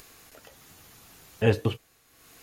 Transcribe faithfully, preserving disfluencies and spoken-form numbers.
Estos